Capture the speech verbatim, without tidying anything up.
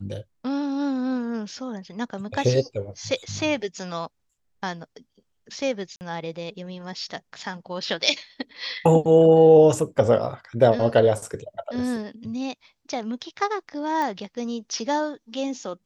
んで。うんうんうんうん、そうなんです。なんか昔、へえって思ってませ、したね。生物の、あの、生物のあれで読みました。参考書で。おー、そっかそっか。では分かりうん、やすくてよかったです。うん、ね。じゃあ、無機化学は逆に違う元素